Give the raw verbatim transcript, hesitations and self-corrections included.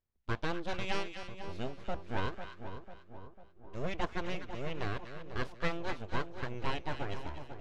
পতঞ্জলিয়ে যোগসূত্ৰ দুই দশমিক দুই লাখ অষ্টাংগ যোগক সংজ্ঞায়িত কৰিছে।